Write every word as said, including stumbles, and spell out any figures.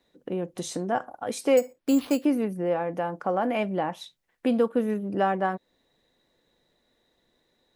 yurt dışında. İşte bin sekiz yüzlerden kalan evler, bin dokuz yüzlerden